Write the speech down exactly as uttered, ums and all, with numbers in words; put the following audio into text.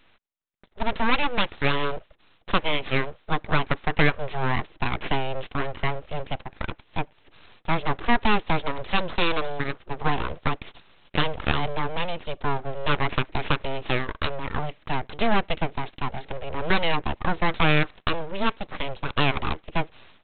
The majority of my experience today here with like the forgotten jewels about change, for instance, in paper clips. It's, there's no purpose, there's no intention, and that's the brand. Like, and I know many people who never cut their companies hair, and they're always scared to do it because they're scared there's going to be no money or they're overdraft, and we have to change that narrative because